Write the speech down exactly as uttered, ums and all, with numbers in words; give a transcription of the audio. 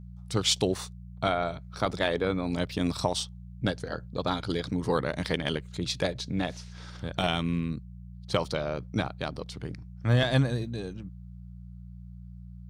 waterstof uh, gaat rijden, dan heb je een gasnetwerk dat aangelegd moet worden en geen elektriciteitsnet. Ja. Um, hetzelfde, nou ja, dat soort dingen. Nou ja, en uh,